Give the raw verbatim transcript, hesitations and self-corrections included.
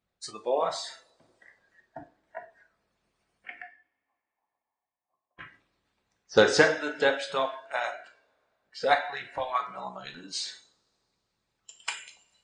to the bias. So set the depth stop at exactly five millimeters.